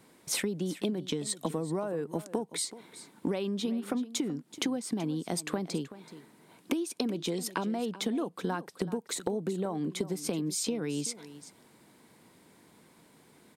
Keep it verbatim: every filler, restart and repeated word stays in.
three D images of a row of books, ranging from two to as many as twenty. These images are made to look like the books all belong to the same series.